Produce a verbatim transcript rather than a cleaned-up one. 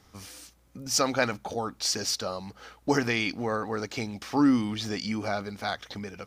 some kind of court system where they where where the king proves that you have in fact committed a